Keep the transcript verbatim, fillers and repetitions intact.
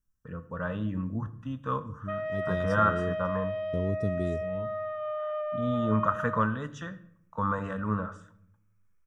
pero por ahí un gustito uh-huh. Hay que a quedarse también. Lo gusto en vida. ¿Sí? Y un café con leche con medialunas.